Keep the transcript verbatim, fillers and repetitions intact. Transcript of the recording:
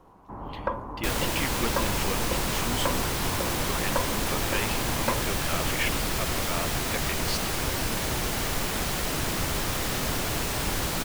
Die Artikel wurden in Form von Fußnoten durch einen umfangreichen bibliografischen Apparat ergänzt.